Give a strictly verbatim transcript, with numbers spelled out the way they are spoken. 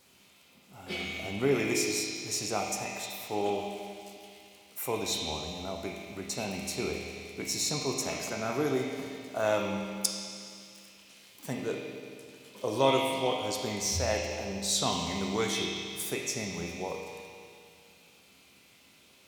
Um, and really this is this is our text for, for this morning, and I'll be returning to it. But it's a simple text, and I really um, think that a lot of what has been said and sung in the worship fits in with what